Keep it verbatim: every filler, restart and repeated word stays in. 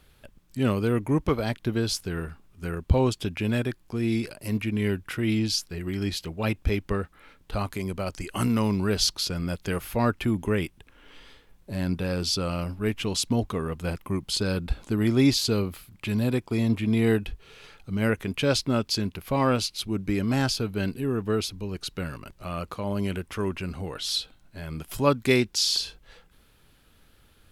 You know, they're a group of activists. They're they're opposed to genetically engineered trees. They released a white paper talking about the unknown risks and that they're far too great. And as uh, Rachel Smolker of that group said, the release of genetically engineered American chestnuts into forests would be a massive and irreversible experiment, uh, calling it a Trojan horse. And the floodgates